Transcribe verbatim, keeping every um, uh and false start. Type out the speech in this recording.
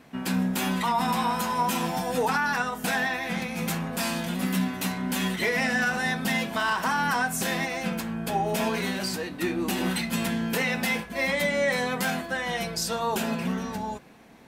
Oh, wild thing, yeah, they make my heart sing. Oh, yes, they do. They make everything so